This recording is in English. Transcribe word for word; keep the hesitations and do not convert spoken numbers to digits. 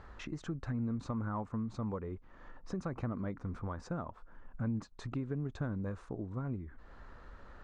She is to obtain them somehow from somebody, since I cannot make them for myself, and to give in return their full value.